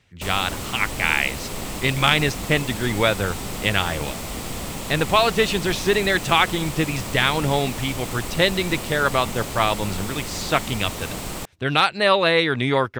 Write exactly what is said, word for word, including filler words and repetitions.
John Hawkeyes in minus ten degree weather in Iowa. And the politicians are sitting there talking to these down-home people, pretending to care about their problems and really sucking up to them. They're not in L A or New York